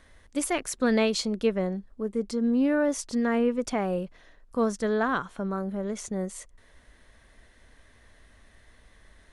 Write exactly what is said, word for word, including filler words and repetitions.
This explanation, given with the demurest naivete, caused a laugh among her listeners.